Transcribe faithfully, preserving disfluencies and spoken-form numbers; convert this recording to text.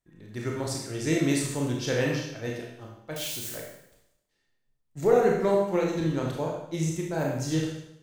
le développement sécurisé, mais sous forme de challenge avec un patch de flag. Voilà le plan pour l'année deux mille vingt-trois. N'hésitez pas à me dire